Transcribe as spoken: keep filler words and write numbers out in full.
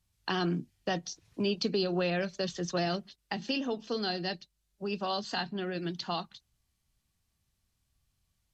um, that need to be aware of this as well. I feel hopeful now that we've all sat in a room and talked